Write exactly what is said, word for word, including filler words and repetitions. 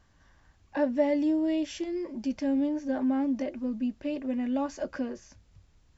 a valuation determines the amount that will be paid when a loss occurs